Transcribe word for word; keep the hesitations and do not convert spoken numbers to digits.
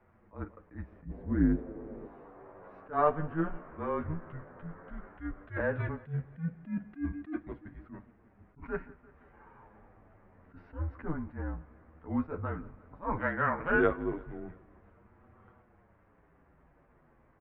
I, it's, it's weird. Stavanger, Logan, Edward. Must be Heathrow. The sun's going down. Or was that Nolan? The sun's going down. Yeah, look.